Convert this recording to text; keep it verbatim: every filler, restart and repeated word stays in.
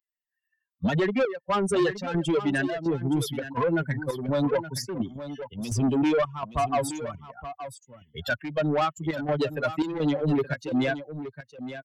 Majaribio ya kwanza ya chanjo ya binadamu ya virusi vya corona katika ulimwengu wa kusini imezinduliwa hapa Australia. Takriban watu mia moja thelathini wenye umri kati ya